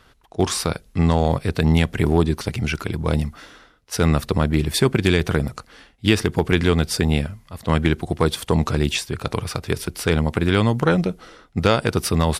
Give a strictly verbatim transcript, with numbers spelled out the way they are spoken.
курса, но это не приводит к таким же колебаниям цен на автомобили. Все определяет рынок. Если по определенной цене автомобили покупаются в том количестве, которое соответствует целям определенного бренда, да, эта цена устойчива.